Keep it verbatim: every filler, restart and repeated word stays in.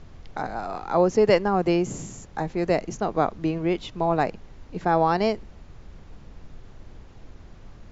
uh I would say that nowadays I feel that it's not about being rich more like if I want it